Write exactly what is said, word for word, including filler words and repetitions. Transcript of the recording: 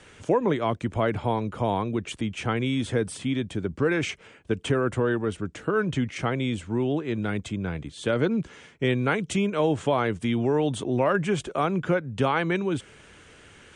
Formerly occupied Hong Kong, which the Chinese had ceded to the British. The territory was returned to Chinese rule in nineteen ninety-seven. In nineteen oh five, the world's largest uncut diamond was